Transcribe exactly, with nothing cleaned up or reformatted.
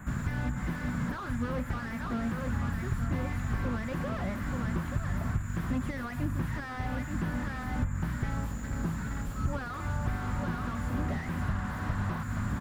That was really fun, actually. Really fun, actually. Let it go. Let it go. Make sure to like and subscribe. Like and subscribe. Well, well, I'll see you guys.